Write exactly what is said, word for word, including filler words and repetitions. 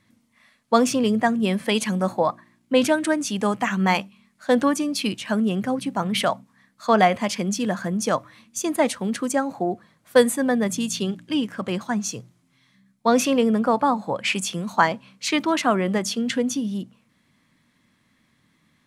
王心凌当年非常的火，每张专辑都大卖，很多金曲常年高居榜首。后来她沉寂了很久，现在重出江湖，粉丝们的激情立刻被唤醒。王心凌能够爆火是情怀，是多少人的青春记忆。